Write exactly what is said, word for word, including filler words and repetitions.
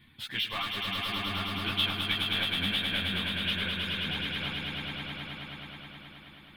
Das Geschwafel von Wirtschaftsexperten